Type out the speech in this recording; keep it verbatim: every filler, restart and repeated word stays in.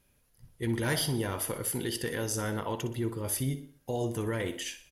Im gleichen Jahr veröffentlichte er seine Autobiographie "All the Rage".